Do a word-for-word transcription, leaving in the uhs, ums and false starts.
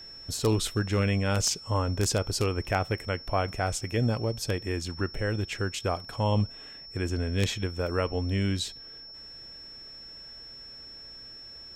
So for joining us on this episode of the Catholic Canuck podcast. Again, that website is repair the church dot com. It is an initiative that Rebel News